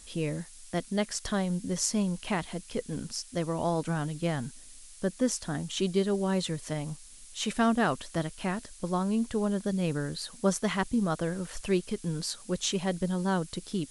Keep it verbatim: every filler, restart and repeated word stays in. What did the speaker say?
here that next time this same cat had kittens, they were all drowned again. But this time she did a wiser thing. She found out that a cat belonging to one of the neighbors was the happy mother of three kittens which she had been allowed to keep.